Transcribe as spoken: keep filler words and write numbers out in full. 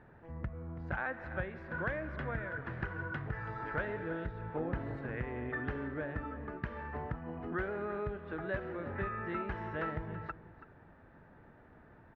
Side space, grand square, trailers for sailor rent, roads are left for fifty cents.